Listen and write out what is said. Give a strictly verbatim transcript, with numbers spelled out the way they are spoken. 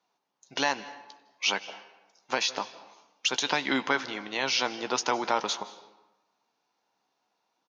Glenn, rzekł, weź to. Przeczytaj i upewnij mnie, żem nie dostał udaru słownego.